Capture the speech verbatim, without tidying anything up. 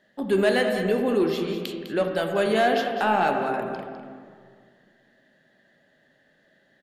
de maladies neurologiques lors d'un voyage à Hawaï.